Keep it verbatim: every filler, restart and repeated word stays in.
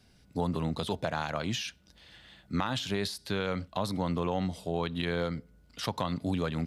gondolunk az operára is. Másrészt azt gondolom, hogy sokan úgy vagyunk